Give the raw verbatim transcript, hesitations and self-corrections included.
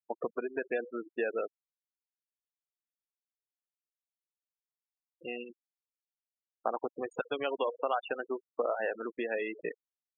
مكبرين مثال في الزيادات. أنا كنت مستخدم ياخدوا أبطال عشان أشوف هيعملوا فيها إيه تاني.